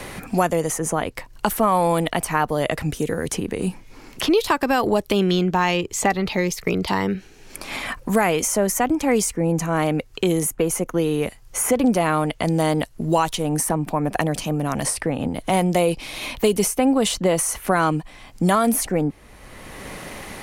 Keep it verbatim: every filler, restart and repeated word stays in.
whether this is like a phone, a tablet, a computer, or T V. Can you talk about what they mean by sedentary screen time? Right. So sedentary screen time is basically sitting down and then watching some form of entertainment on a screen. And they they distinguish this from non-screen.